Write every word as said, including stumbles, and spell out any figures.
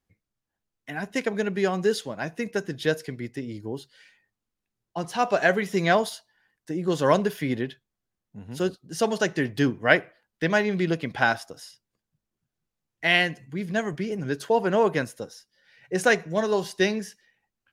And I think I'm going to be on this one. I think that the Jets can beat the Eagles. On top of everything else, the Eagles are undefeated. Mm-hmm. So it's, it's almost like they're due, right? They might even be looking past us. And we've never beaten them. They're twelve and oh against us. It's like one of those things.